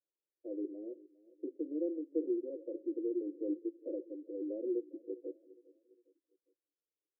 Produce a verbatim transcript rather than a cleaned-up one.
Además, se genera mucho ruido a partir de los golpes para controlar los hipopótamos.